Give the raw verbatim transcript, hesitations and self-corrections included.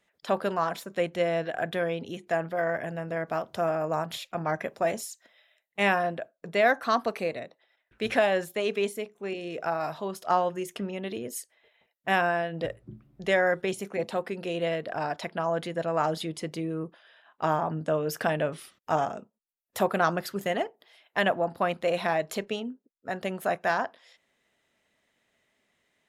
token launch that they did uh, during E T H Denver, and then they're about to launch a marketplace. And they're complicated because they basically uh, host all of these communities, and they're basically a token gated uh, technology that allows you to do um, those kind of uh, tokenomics within it. And at one point they had tipping and things like that.